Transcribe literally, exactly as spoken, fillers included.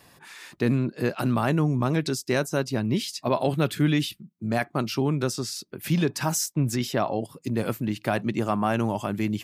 Denn äh, an Meinungen mangelt es derzeit ja nicht. Aber auch natürlich merkt man schon, dass es viele tasten sich ja auch in der Öffentlichkeit mit ihrer Meinung auch ein wenig